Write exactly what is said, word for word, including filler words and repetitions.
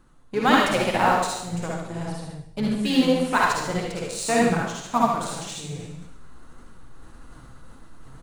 You might take it out, interrupted her husband, in feeling flattered that it takes so much to conquer such a feeling.